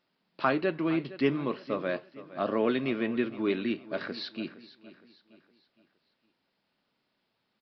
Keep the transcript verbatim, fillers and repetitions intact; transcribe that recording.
Paid â dweud dim wrtho fe ar ôl i ni fynd i'r gwely a chysgu.